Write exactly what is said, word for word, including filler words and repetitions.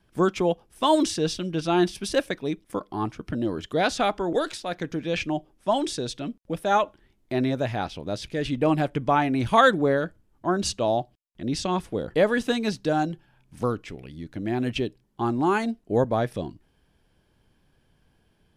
virtual phone system designed specifically for entrepreneurs. Grasshopper works like a traditional phone system without any of the hassle. That's because you don't have to buy any hardware or install any software. Everything is done virtually. You can manage it online or by phone.